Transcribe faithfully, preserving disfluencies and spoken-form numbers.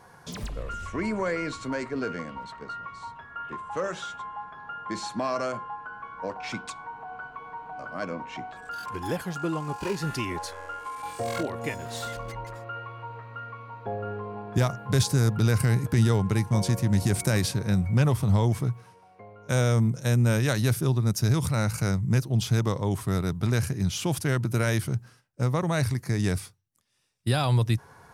There are three ways to make a living in this business. Be first, be smarter, or cheat. No, I don't cheat. Beleggersbelangen presenteert Voorkennis. Ja, beste belegger, ik ben Johan Brinkman, zit hier met Jeff Thijssen en Menno van Hoven. Um, en uh, ja, Jeff wilde het heel graag uh, met ons hebben over uh, beleggen in softwarebedrijven. Uh, waarom eigenlijk, uh, Jeff? Ja, omdat die